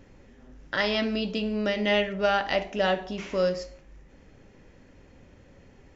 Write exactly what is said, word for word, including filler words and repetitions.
I am meeting Minerva at Clarke Quay first.